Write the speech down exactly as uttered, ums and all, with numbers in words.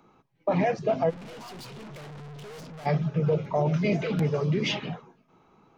Perhaps the earliest student can be traced back to the cognitive revolution.